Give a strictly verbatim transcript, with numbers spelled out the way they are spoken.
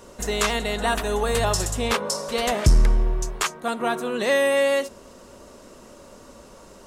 And that's the way of a king, yeah. Congratulations.